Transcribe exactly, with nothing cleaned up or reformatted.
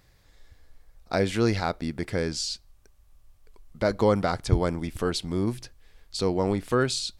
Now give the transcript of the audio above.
I was really happy because back going back to when we first moved. So when we first